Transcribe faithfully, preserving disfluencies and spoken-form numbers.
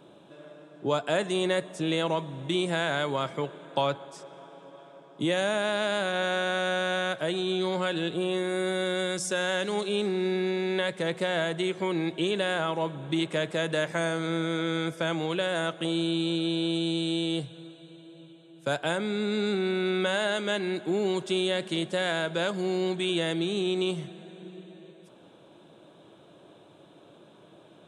وأذنت لربها وحقت يا أيها الإنسان إنك كادح إلى ربك كدحا فملاقيه فأما من أوتي كتابه بيمينه